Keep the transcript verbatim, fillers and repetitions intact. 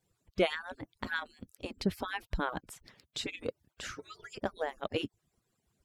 down um, into five parts to truly allow each